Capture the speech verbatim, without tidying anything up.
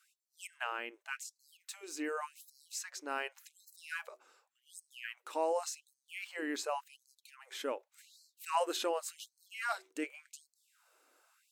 nine. That's two zero six nine three five one nine. Call us and you hear yourself in the upcoming show. Follow the show on social media, Digging Deep.